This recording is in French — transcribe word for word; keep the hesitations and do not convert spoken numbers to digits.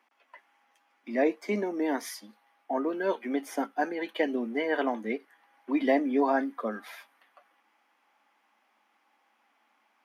Il a été nommé ainsi en l'honneur du médecin américano-néerlandais Willem Johan Kolff.